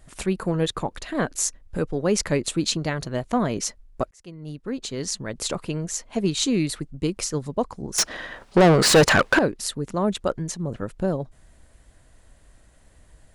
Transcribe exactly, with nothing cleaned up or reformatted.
three-cornered cocked hats, purple waistcoats reaching down to their thighs, buckskin knee breeches, red stockings, heavy shoes with big silver buckles, long shirt-out coats with large buttons and mother-of-pearl.